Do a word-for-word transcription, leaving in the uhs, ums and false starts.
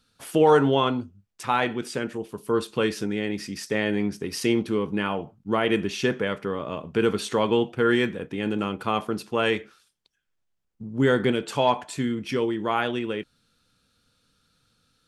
four and one, tied with Central for first place in the N E C standings. They seem to have now righted the ship after a, a bit of a struggle period at the end of non-conference play. We're going to talk to Joey Riley later.